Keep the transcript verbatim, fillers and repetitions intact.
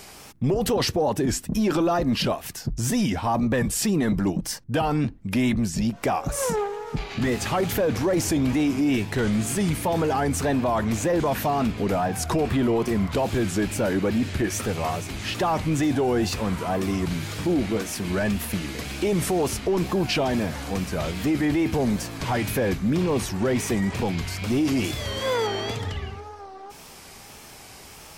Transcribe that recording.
Motorsport ist Ihre Leidenschaft. Sie haben Benzin im Blut. Dann geben Sie Gas. Mit heidfeld racing punkt de können Sie Formel eins Rennwagen selber fahren oder als Co-Pilot im Doppelsitzer über die Piste rasen. Starten Sie durch und erleben pures Rennfeeling. Infos und Gutscheine unter w w w punkt heidfeld Bindestrich racing punkt de.